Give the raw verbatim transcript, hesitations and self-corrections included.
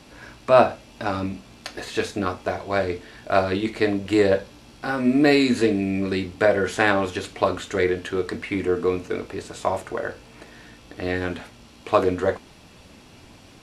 but um, it's just not that way. Uh, you can get amazingly better sounds just plugged straight into a computer going through a piece of software and plug in direct